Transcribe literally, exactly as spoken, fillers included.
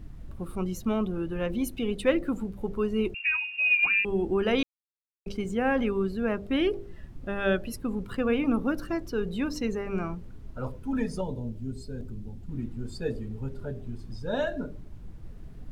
approfondissement de, de la vie spirituelle que vous proposez aux, aux laïcs ecclésiales et aux E A P, euh, puisque vous prévoyez une retraite diocésaine. Alors tous les ans dans le diocèse, comme dans tous les diocèses, il y a une retraite diocésaine.